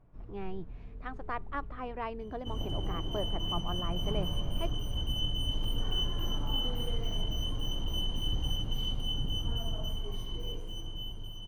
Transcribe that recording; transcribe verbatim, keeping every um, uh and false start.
ไงทางสตาร์ทอัพไทยรายหนึ่งเขาเลยมองเห็นโอกาสเปิดแพลตฟอร์มออนไลน์ซะเลยให้